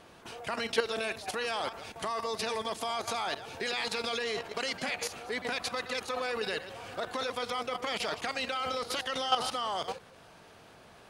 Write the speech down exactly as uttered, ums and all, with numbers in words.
Coming to the next, three out. Carville's Hill on the far side. He lands in the lead, but he pecks. He pecks, but gets away with it. Aquilifers under pressure. Coming down to the second last now.